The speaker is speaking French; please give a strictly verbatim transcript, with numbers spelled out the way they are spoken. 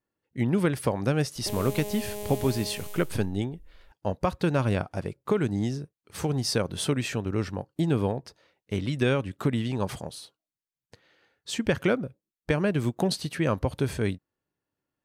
Une nouvelle forme d'investissement locatif proposée sur Club Funding en partenariat avec Colonize, fournisseur de solutions de logement innovantes et leader du co-living en France. Superclub permet de vous constituer un portefeuille